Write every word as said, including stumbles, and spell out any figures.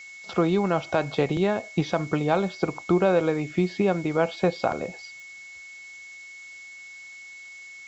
construir una hostatgeria i s'amplià l'estructura de l'edifici amb diverses sales.